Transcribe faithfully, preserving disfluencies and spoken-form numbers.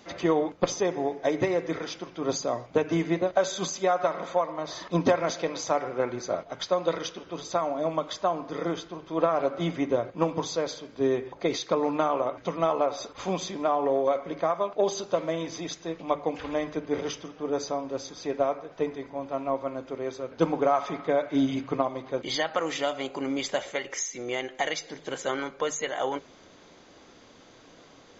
que eu percebo a ideia de reestruturação da dívida associada às reformas internas que é necessário realizar. A questão da reestruturação é uma questão de reestruturar a dívida num processo de okay, escaloná-la, torná-la funcional ou aplicável, ou se também existe uma componente de reestruturação da sociedade, tendo em conta a nova natureza demográfica e económica. Já para o jovem economista Félix Simeone, a reestruturação não pode ser a única.